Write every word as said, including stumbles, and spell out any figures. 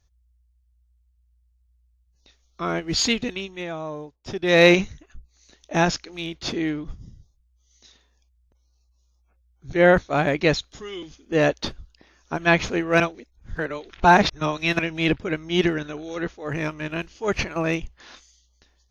I received an email today asking me to verify, I guess prove, that I'm actually running Herto Bash knowing in me to put a meter in the water for him, and unfortunately